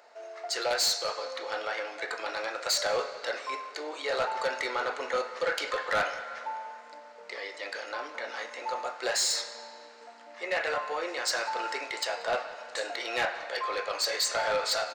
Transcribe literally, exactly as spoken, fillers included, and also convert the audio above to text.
Jelas bahwa Tuhanlah yang memberi kemenangan atas Daud, dan itu ia lakukan dimanapun Daud pergi berperang. Di ayat yang keenam dan ayat yang keempat belas. Ini adalah poin yang sangat penting dicatat dan diingat baik oleh bangsa Israel saat